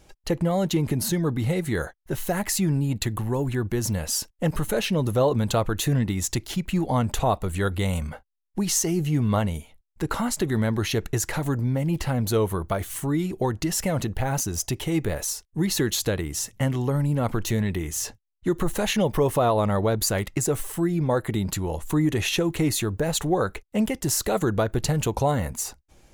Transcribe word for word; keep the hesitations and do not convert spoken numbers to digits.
technology and consumer behavior, the facts you need to grow your business, and professional development opportunities to keep you on top of your game. We save you money. The cost of your membership is covered many times over by free or discounted passes to K B I S, research studies, and learning opportunities. Your professional profile on our website is a free marketing tool for you to showcase your best work and get discovered by potential clients.